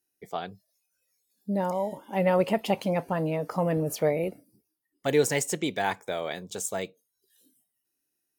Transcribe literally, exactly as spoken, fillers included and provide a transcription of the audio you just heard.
You fine? No, I know. We kept checking up on you. Coleman was worried. But it was nice to be back, though, and just, like,